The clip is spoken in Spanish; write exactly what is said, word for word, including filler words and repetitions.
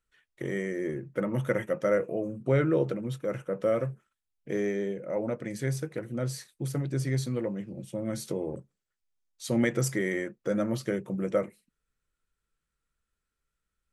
que tenemos que rescatar o un pueblo o tenemos que rescatar eh, a una princesa, que al final s- justamente sigue siendo lo mismo. Son esto, son metas que tenemos que completar.